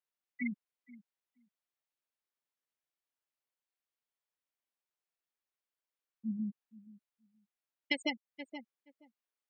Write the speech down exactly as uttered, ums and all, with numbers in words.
Ujú. Sí, sí, sí, sí, sí, sí.